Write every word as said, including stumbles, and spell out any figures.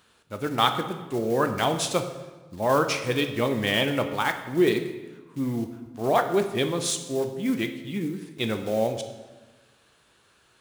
Another knock at the door announced a large-headed young man in a black wig who brought with him a scorbutic youth in a long